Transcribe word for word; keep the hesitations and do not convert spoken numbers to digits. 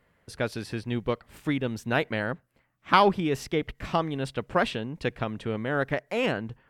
discusses his new book, Freedom's Nightmare, how he escaped communist oppression to come to America, and